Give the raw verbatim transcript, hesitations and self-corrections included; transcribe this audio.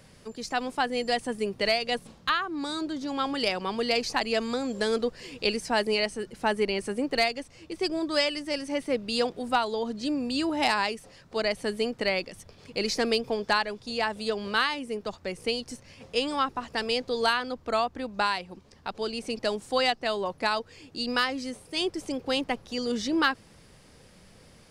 Que estavam fazendo essas entregas a mando de uma mulher. Uma mulher estaria mandando eles fazerem, essa, fazerem essas entregas e, segundo eles, eles recebiam o valor de mil reais por essas entregas. Eles também contaram que haviam mais entorpecentes em um apartamento lá no próprio bairro. A polícia então foi até o local e mais de cento e cinquenta quilos de maconha